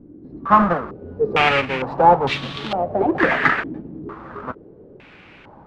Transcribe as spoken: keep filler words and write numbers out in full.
Humble, this honorable establishment. Well, thank you.